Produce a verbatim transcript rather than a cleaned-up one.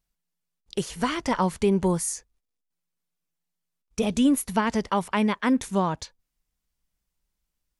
Ich warte auf den Bus. Der Dienst wartet auf eine Antwort.